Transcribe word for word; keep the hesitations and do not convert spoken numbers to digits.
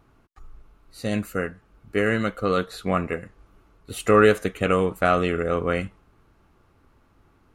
Sanford, Barry McCulloch's Wonder: The Story of the Kettle Valley Railway.